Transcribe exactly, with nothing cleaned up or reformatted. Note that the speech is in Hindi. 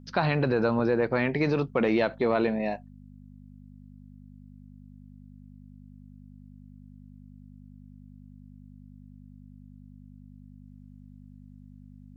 उसका हिंट दे दो मुझे, देखो हिंट की जरूरत पड़ेगी आपके वाले में यार।